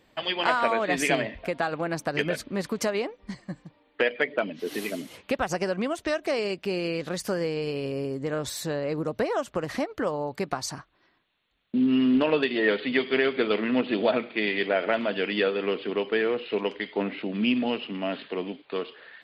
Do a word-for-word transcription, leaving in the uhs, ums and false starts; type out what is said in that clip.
Muy buenas ah, tardes, ahora sí, dígame. ¿Qué tal? Buenas tardes. ¿Me, ¿Me escucha bien? Perfectamente, sí, dígame. ¿Qué pasa? ¿Que dormimos peor que, que el resto de, de los eh, europeos, por ejemplo? ¿O qué pasa? No lo diría yo. Sí, yo creo que dormimos igual que la gran mayoría de los europeos, solo que consumimos más productos